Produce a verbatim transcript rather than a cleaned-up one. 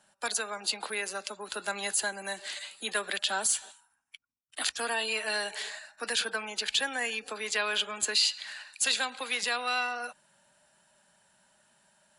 Bardzo Wam dziękuję za to. Był to dla mnie cenny i dobry czas. Wczoraj e, podeszły do mnie dziewczyny i powiedziały, żebym coś, coś Wam powiedziała.